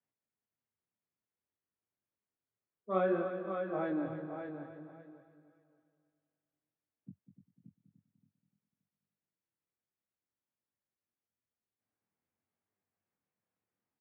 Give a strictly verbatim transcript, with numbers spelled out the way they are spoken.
Aynen, aynen, aynen, aynen.